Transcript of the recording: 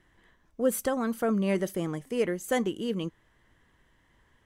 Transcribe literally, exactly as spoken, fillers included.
was stolen from near the family theater Sunday evening.